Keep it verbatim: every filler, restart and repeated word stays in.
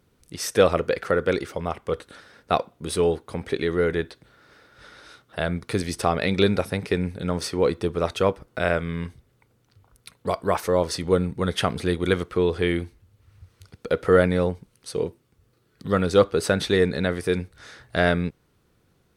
he still had a bit of credibility from that, but that was all completely eroded um, because of his time at England, I think, and, and obviously what he did with that job. Um, Rafa obviously won won a Champions League with Liverpool, who a perennial sort of runners up essentially in, in everything. Um,